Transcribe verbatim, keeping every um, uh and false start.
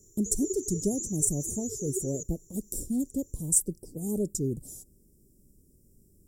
I'm tempted to judge myself harshly for it, but I can't get past the gratitude